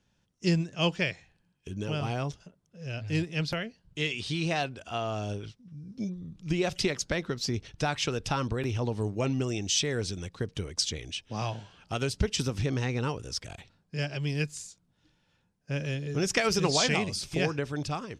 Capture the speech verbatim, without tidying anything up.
In okay, isn't that well, wild? Yeah, mm-hmm. I'm sorry. It, he had uh, the F T X bankruptcy. Docs show that Tom Brady held over one million shares in the crypto exchange. Wow. Uh, there's pictures of him hanging out with this guy. Yeah, I mean it's. Uh, it, when this guy was in the White shady. House four yeah. different times.